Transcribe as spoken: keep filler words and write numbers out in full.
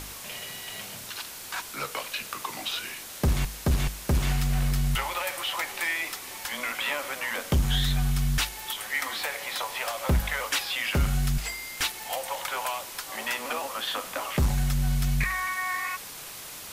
La partie peut commencer. Je voudrais vous souhaiter une bienvenue à tous. Celui ou celle qui sortira vainqueur d'ici jeu remportera une énorme somme d'argent.